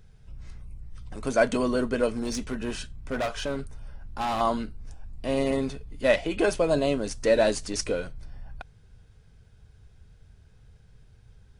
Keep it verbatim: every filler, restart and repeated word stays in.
because I do a little bit of music produ production. Um, and yeah, he goes by the name as Dead As Disco.